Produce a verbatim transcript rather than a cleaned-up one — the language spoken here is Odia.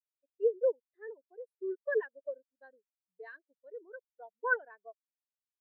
ଏଟିଏମ୍‌ରୁ ଉଠାଣ ଉପରେ ଶୁଳ୍କ ଲାଗୁ କରୁଥିବାରୁ ବ୍ୟାଙ୍କ ଉପରେ ମୋର ପ୍ରବଳ ରାଗ।